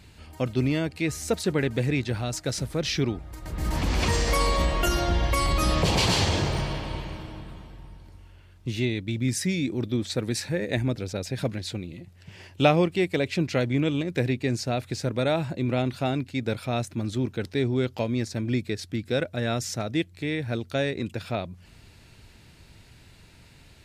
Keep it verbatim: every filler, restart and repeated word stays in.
और दुनिया के सबसे बड़े बहरी जहाज का सफर शुरू। ये बीबीसी उर्दू सर्विस है। अहमद रजा से खबरें सुनिए। लाहौर के एक इलेक्शन ट्राइब्यूनल ने तहरीक इंसाफ के सरबराह इमरान खान की दरख्वास्त मंजूर करते हुए कौमी असम्बली के स्पीकर अयाज सादिक के हल्का इंतखाब